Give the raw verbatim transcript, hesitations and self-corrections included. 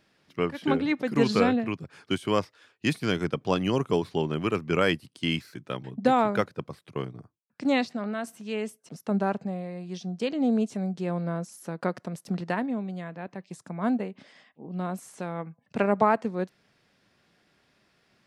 Вообще. Как могли, поддержали. Круто, круто. То есть у вас есть, не знаю, какая-то планерка условная, вы разбираете кейсы там. Вот. Да. Как это построено? Конечно, у нас есть стандартные еженедельные митинги, у нас, как там с тимлидами у меня, да, так и с командой. У нас э, прорабатывают